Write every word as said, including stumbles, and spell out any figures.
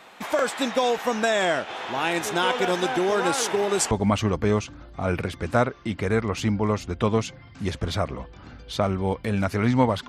First and goal from there. Lions knock it on the door and a scoreless. Un poco más europeos al respetar y querer los símbolos de todos y expresarlo, salvo el nacionalismo vasco.